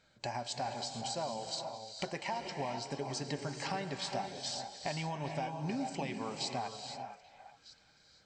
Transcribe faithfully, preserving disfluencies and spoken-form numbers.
to have status themselves, but the catch was that it was a different kind of status. Anyone with that new flavor of status